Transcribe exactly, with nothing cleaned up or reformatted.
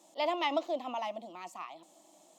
แล้วทำไมเมื่อคืนทำอะไรมันถึงมาสายครับ